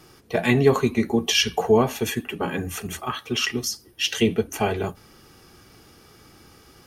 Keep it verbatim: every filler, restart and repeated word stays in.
Der einjochige gotische Chor verfügt über einen Fünfachtelschluss Strebepfeiler.